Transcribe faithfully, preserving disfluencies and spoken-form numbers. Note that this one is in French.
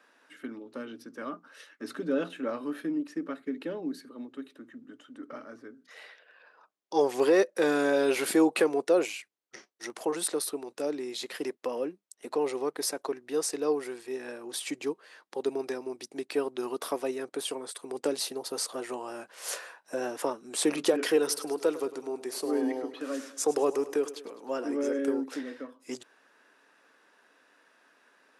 tu fais le montage et cetera. Est-ce que derrière tu l'as refait mixer par quelqu'un ou c'est vraiment toi qui t'occupes de tout de A à Z? En vrai, heu, je fais aucun montage. Je prends juste l'instrumental et j'écris les paroles et quand je vois que ça colle bien, c'est là où je vais, heu, au studio pour demander à mon beatmaker de retravailler un peu sur l'instrumental, sinon ça sera genre, heu heu, enfin, celui qui a Copyri créé l'instrumental va demander ouais, les son copyrights. son droit d'auteur, tu vois? Voilà, Ouais, exactement OK, d'accord. et